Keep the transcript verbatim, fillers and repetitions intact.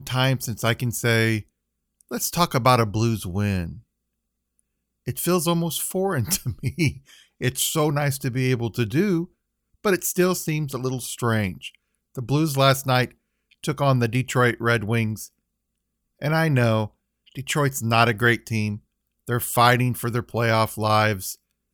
time since I can say, let's talk about a Blues win. It feels almost foreign to me. It's so nice to be able to do, but it still seems a little strange. The Blues last night took on the Detroit Red Wings, and I know Detroit's not a great team. They're fighting for their playoff lives.